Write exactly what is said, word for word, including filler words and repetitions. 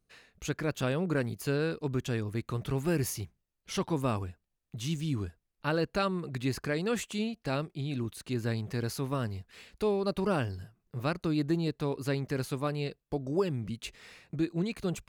Przekraczają granice obyczajowej kontrowersji. Szokowały, dziwiły. Ale tam, gdzie skrajności, tam i ludzkie zainteresowanie. To naturalne. Warto jedynie to zainteresowanie pogłębić, by uniknąć